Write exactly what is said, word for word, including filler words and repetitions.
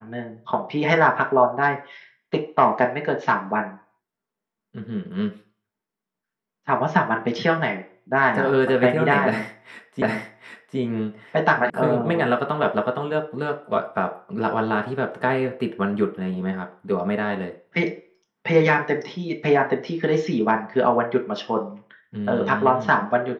หนึ่งของพี่ให้ลาพักร้อนได้ติดต่อกันไม่เกินสามวันอือหือถามว่าสามวันไปเที่ยวไหนได้จะเออจะไปเที่ยวไหนได้จริงจริงไปต่างประเทศคือไม่งั้นเราก็ต้องแบบเราก็ต้องเลือกเลือกแบบวันลาที่แบบใกล้ติดวันหยุดอะไรอย่างงี้ไหมครับเดี๋ยวไม่ได้เลยพยายามเต็มที่พยายามเต็มที่คือได้สี่วันคือเอาวันหยุดมาชนเออพักร้อนสามวันหยุด